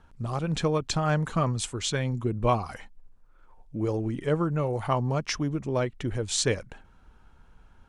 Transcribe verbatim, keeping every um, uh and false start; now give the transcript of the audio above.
not until a time comes for saying goodbye will we ever know how much we would like to have said.